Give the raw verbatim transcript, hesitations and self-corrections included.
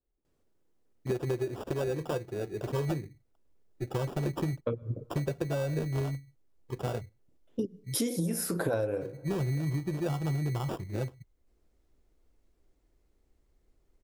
E eu também estou trabalhando, cara, tá ligado? Eu tô só ouvindo. E tô achando que quem tá pegando é meu do cara. Que isso, cara? Meu, eu não vi que ele errava na mão de baixo, né?